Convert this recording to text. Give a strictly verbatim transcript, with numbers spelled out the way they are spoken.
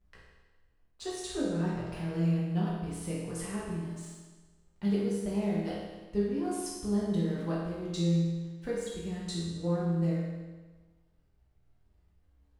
Just to arrive at Calais and not be sick was happiness, and it was there that the real splendor of what they were doing first began to warm their